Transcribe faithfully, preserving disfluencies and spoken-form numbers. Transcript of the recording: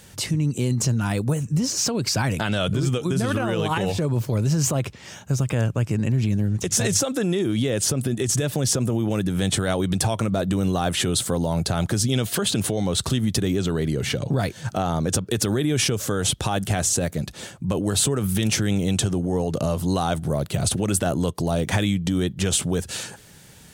tuning in tonight. This is so exciting. I know this is the, this We've never is done really a live cool. show before. This is like there's like a like an energy in the room. It's it's, it's something new. Yeah, it's something. It's definitely something we wanted to venture out. We've been talking about doing live shows for a long time because you know first and foremost, Clearview Today is a radio show. Right. Um, it's a it's a radio show first, podcast second. But we're sort of venturing into the world of live broadcast. What does that look like? How do you do it just with